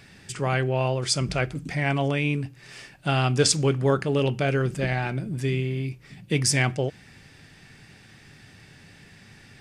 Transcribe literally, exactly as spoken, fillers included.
drywall or some type of paneling. Um, this would work a little better than the example